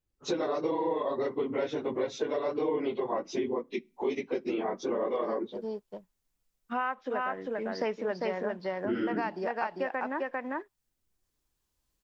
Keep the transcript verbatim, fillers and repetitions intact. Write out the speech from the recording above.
से लगा दो। अगर कोई ब्रश है तो ब्रश से लगा दो, नहीं तो हाथ से ही, बहुत दिक, कोई दिक्कत नहीं है, हाथ से लगा दो आराम से। ठीक है, हाथ से लगा हाथ से लगा, सही से लग जाएगा। लगा दिया। लगा दिया। अब क्या करना?